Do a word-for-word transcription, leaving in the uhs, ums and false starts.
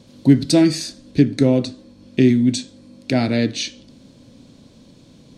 Gwibdaith, pibgod, uwd, garej.